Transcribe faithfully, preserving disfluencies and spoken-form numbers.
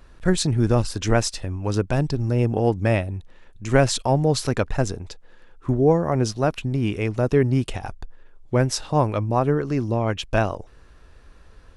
The person who thus addressed him was a bent and lame old man, dressed almost like a peasant, who wore on his left knee a leather kneecap, whence hung a moderately large bell.